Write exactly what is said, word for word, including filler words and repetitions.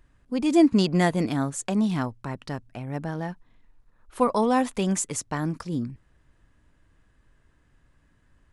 "We didn't need nothing else anyhow," piped up Arabella, "for all our things is pan clean."